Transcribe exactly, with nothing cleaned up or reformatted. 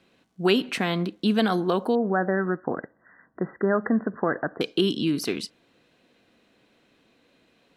weight trend, even a local weather report. The scale can support up to eight users.